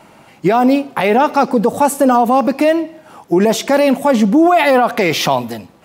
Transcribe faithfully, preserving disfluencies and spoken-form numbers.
يعني عێراقا ku dixwastin ava bikin û leşkerên xwe ji bo wê Iraqê şandin.